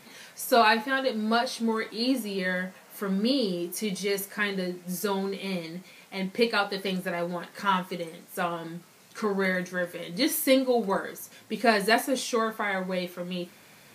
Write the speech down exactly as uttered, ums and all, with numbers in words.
So I found it much more easier for me to just kind of zone in and pick out the things that I want. Confidence, um, career driven, just single words, because that's a surefire way for me